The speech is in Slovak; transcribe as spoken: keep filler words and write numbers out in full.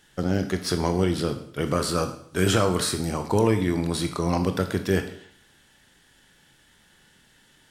Keď chcem hovoriť za, treba za Deja Ursinyho, Collegium Musicum, alebo také tie